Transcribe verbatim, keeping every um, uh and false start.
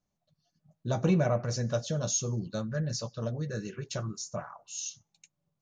La prima rappresentazione assoluta avvenne sotto la guida di Richard Strauss.